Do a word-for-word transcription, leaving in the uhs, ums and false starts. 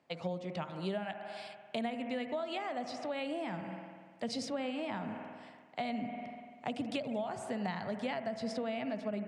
Like, hold your tongue. You don't, and I could be like, well, yeah, that's just the way I am. That's just the way I am. And I could get lost in that. Like, yeah, that's just the way I am. That's what I do.